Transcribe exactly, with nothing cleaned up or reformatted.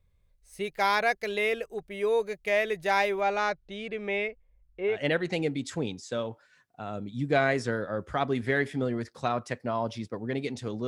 शिकारक लेल उपयोग कयल जायवला तीरमे एक and everything in between. So um, you guys are, are probably very familiar with cloud technologies, but we're going to get into a little